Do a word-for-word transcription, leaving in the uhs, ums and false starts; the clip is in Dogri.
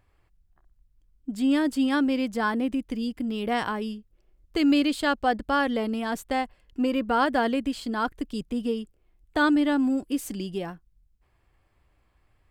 जि'यां जि'यां मेरे जाने दी तरीक नेड़ै आई ते मेरे शा पदभार लैने आस्तै मेरे बाद आह्‌ले दी शनाखत कीती गेई तां मेरा मूंह् हिस्सली गेआ।